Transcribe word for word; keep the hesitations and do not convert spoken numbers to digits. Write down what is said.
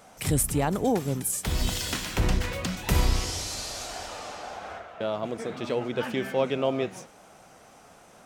Christian Ohrens. Wir haben uns natürlich auch wieder viel vorgenommen jetzt.